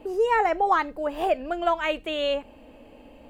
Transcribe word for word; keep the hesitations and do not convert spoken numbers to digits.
เฮียอะไรเมื่อวานกูเห็นมึงลงไอจี